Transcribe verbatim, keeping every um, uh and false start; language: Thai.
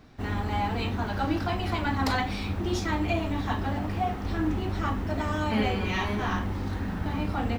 นานแล้วเนี่ยค่ะแล้วก็ไม่ค่อยมีใครมาทำอะไรดิฉันเองนะคะก็เลยโอเคทำที่พักก็ได้อะไรอย่างเงี้ยค่ะก็ให้คนได้